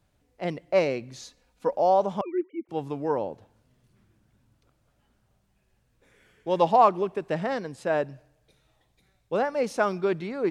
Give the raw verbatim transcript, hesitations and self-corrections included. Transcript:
and eggs for all the hungry people of the world. Well, the hog looked at the hen and said, well, that may sound good to you.